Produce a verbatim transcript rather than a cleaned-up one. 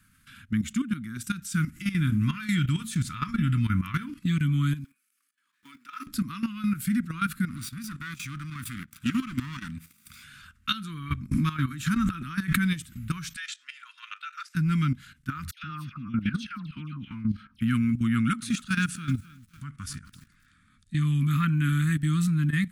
Mein Studiogäste zum einen Mario Dotius Arme, Jude Moi Mario. Jude Moi. Und dann zum anderen Philipp Leufgen aus Wisselberg, Jude Moi Philipp. Jude Moi. Also, Mario, ich habe halt angekündigt, da steht Miederhorn. Das ist der Nummer Dartlaufen und Wirtschaft, wo Jung Lux sich treffen. Was passiert? Jo, wir haben äh, bei uns in der Nähe